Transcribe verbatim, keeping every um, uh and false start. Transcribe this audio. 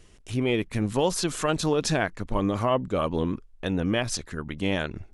He made a convulsive frontal attack upon the hobgoblin, and the massacre began.